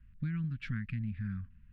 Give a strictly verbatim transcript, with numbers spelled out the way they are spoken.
We're on the track anyhow.